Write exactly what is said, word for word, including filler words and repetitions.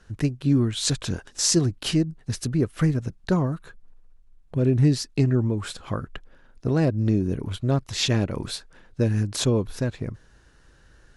and think you are such a silly kid as to be afraid of the dark." But in his innermost heart the lad knew that it was not the shadows that had so upset him.